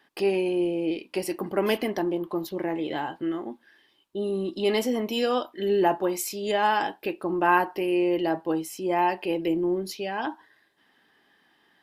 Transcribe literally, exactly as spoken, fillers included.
que, que se comprometen también con su realidad, ¿no? Y, y en ese sentido, la poesía que combate, la poesía que denuncia,